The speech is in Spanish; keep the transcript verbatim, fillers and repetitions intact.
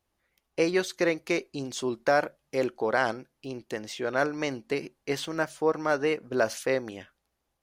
Ellos creen que insultar el Corán intencionalmente es una forma de blasfemia.